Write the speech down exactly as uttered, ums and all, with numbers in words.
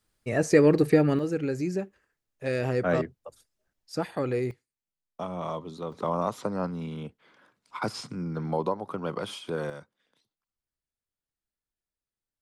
يعني اسيا برضو فيها مناظر لذيذة. آه هيبقى ايوه. ألطف. صح ولا ايه؟ اه بالظبط، أو انا اصلا يعني حاسس ان الموضوع ممكن ما يبقاش